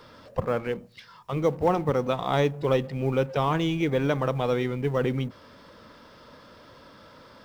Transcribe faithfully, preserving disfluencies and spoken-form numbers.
போடுறாரு. அங்க போன பிறகுதான் ஆயிரத்தி தொள்ளாயிரத்தி மூணுல தானியங்கி வெள்ளை மடம் அதை வந்து வடிவமை